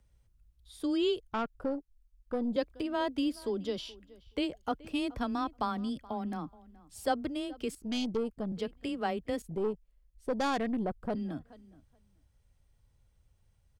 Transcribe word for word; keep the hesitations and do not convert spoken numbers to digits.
सूही अक्ख, कंजक्टिवा दी सोजश ते अक्खें थमां पानी औना सभनें किस्में दे कंजक्टिवाइटिस दे सधारण लक्खन न।